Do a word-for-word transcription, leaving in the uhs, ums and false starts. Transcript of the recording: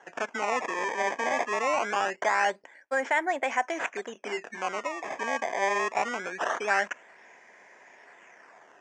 technology is when I was little, my dad, well, my family, they had those Scooby-Doo monitors, you know, the old, I don't know, C R